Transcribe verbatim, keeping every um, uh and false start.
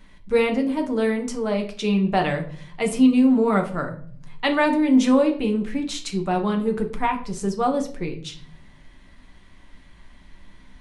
Brandon had learned to like Jane better as he knew more of her, and rather enjoyed being preached to by one who could practice as well as preach.